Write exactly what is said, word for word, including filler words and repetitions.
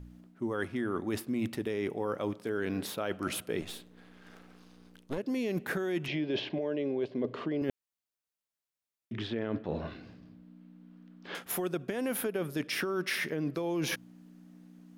who are here with me today or out there in cyberspace. Let me encourage you this morning with Macrina's example. For the benefit of the church and those